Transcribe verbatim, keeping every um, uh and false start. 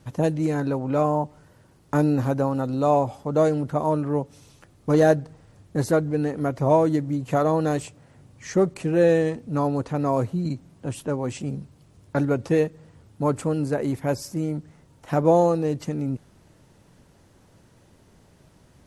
مهتدیا لولا ان هدانا الله. خدای متعال رو باید نسبت به نعمتهای بیکرانش شکر نامتناهی داشته باشیم. البته ما چون ضعیف هستیم توان چنین